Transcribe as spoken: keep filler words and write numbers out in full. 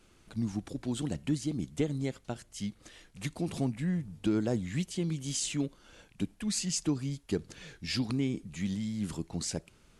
Nous vous proposons la deuxième et dernière partie du compte-rendu de la huitième édition de Tous Historiques, journée du livre consacrée